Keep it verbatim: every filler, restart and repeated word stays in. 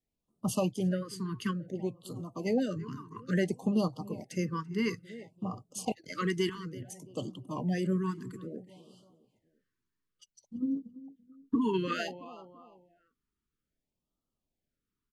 まあ、最近のそのキャンプグッズの中では、まあ、あれで米を炊くが定番で、まあ、さらにあれでラーメン作ったりとか、まあいろいろあるんだけど、今日は